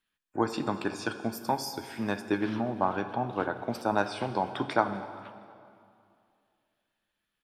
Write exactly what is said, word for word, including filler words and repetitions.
Voici dans quelles circonstances ce funeste événement vint répandre la consternation dans toute l'armée.